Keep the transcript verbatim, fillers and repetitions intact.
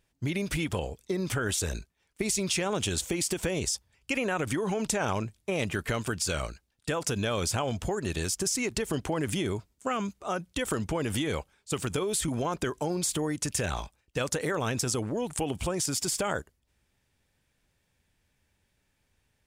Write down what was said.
Meeting people in person, facing challenges face-to-face, getting out of your hometown and your comfort zone. Delta knows how important it is to see a different point of view from a different point of view. So for those who want their own story to tell, Delta Airlines has a world full of places to start.